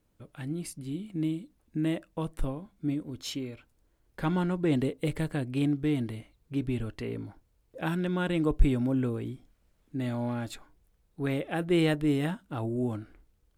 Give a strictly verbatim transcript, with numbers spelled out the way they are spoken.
anyis ji ni ne otho mi ochier. Kamano bende e kaka gin bende gibiro timo. An ema ringo piyo moloyi, ne owacho. We adhi adhiya awuon.